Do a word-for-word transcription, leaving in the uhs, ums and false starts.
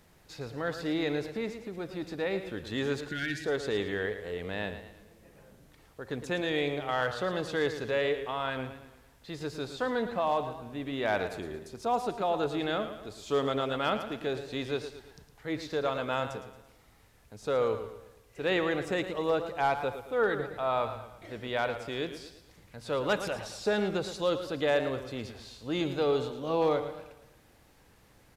His mercy and his peace be with you today through Jesus Christ our Savior. Amen. We're continuing our sermon series today on Jesus' sermon called the Beatitudes. It's also called, as you know, the Sermon on the Mount because Jesus preached it on a mountain. And so today we're going to take a look at the third of the Beatitudes. And so let's ascend the slopes again with Jesus. Leave those lower